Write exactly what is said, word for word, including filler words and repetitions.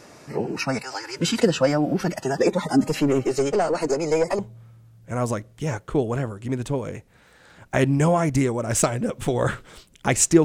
وشويه كده صغيرين. مشيت كده شويه وفجاه كده لقيت واحد عند كتفي زي لا واحد زميل ليا قال. And I was like, yeah, cool, whatever, give me the toy. I had no idea what I signed up for. I still